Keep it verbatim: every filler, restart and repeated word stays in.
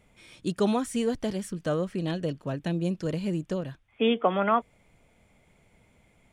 ¿Y cómo ha sido este resultado final del cual también tú eres editora? Sí, cómo no.